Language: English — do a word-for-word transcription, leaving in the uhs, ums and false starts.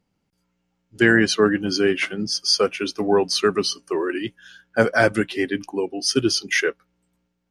Various organizations, such as the World Service Authority, have advocated global citizenship.